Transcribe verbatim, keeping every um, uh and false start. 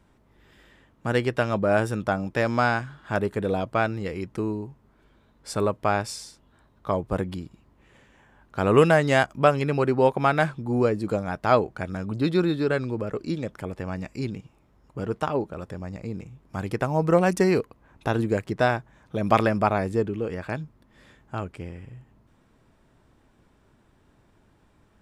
Mari kita ngebahas tentang tema hari kedelapan, yaitu selepas kau pergi. Kalau lu nanya, bang ini mau dibawa kemana? Gua juga gak tahu, karena gue jujur-jujuran gue baru inget kalau temanya ini. Baru tahu kalau temanya ini. Mari kita ngobrol aja yuk. Ntar juga kita lempar-lempar aja dulu ya kan. Oke.